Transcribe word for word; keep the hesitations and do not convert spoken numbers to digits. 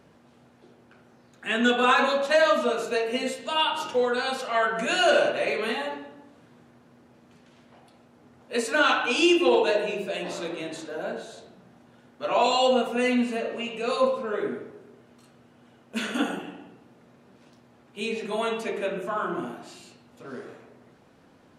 And the Bible tells us that His thoughts toward us are good. Amen? It's not evil that He thinks against us, but all the things that we go through, He's going to confirm us through.